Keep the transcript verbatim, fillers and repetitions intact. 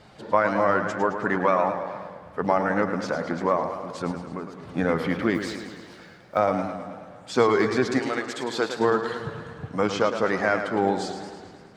by and large, work pretty well for monitoring OpenStack as well, with some, with, you know, a few tweaks. Um, so existing Linux toolsets work. Most shops already have tools.